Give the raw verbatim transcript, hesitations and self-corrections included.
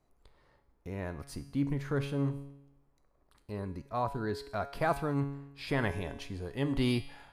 And let's see, Deep Nutrition. And the author is uh, Catherine Shanahan. She's an M D